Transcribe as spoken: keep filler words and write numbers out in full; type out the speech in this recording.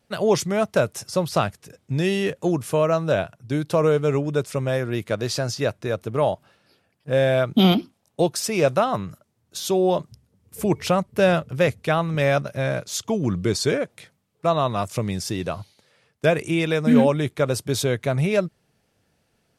Årsmötet, som sagt, ny ordförande. Du tar över rodet från mig, Ulrika. Det känns jätte, jättebra. Eh, mm. Och sedan så fortsatte veckan med eh, skolbesök, bland annat från min sida. Där Elin och jag mm. lyckades besöka en hel